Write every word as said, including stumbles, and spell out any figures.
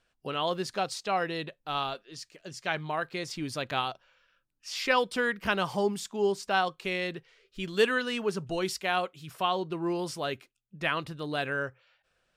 when all of this got started, uh, this, this guy Marcus, he was like a sheltered kind of homeschool style kid. He literally was a Boy Scout. He followed the rules like down to the letter.